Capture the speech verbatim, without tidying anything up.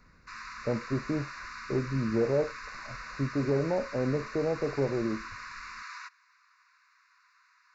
Son petit-fils Eddie Verrett fut également un excellent aquarelliste.